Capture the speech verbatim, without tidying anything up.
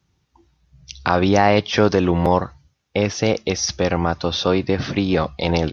Había hecho del humor ese espermatozoide frío en él.